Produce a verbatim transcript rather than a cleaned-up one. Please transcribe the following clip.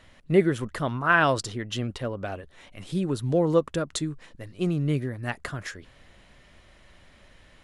Niggers would come miles to hear Jim tell about it, and he was more looked up to than any nigger in that country.